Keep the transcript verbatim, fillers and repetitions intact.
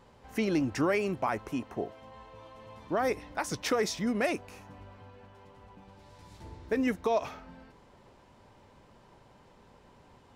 feeling drained by people, right? That's a choice you make. Then you've got